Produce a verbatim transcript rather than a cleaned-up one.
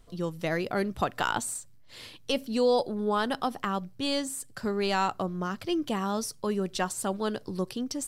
your very own podcasts. If you're one of our biz, career, or marketing gals, or you're just someone looking to